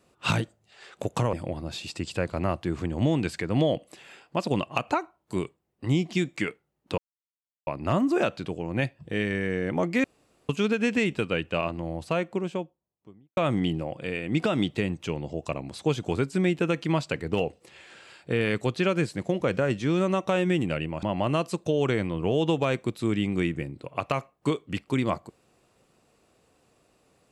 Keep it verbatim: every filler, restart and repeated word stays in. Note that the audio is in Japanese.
はい。ここからは、ね、お話ししていきたいかなというふうに思うんですけども、まずこのアタックにひゃくきゅうじゅうきゅうとは何ぞやっていうところね、えー、まあ、ゲーム途中で出ていただいたあの、サイクルショップ三上の、えー、三上店長の方からも少しご説明いただきましたけど、えー、こちらですね、今回だいじゅうななかいめになりました。まあ、真夏恒例のロードバイクツーリングイベント、アタックびっくりマーク。